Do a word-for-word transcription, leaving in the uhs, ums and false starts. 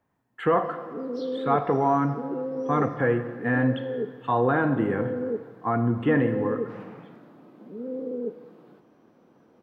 Truk, Satawan, Pohnpei, and Hollandia on New Guinea were